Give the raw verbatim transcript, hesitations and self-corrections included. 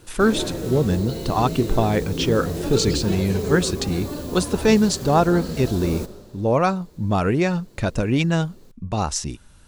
First woman to occupy a chair of physics in a university was the famous daughter of Italy, Laura Maria Caterina Bassi.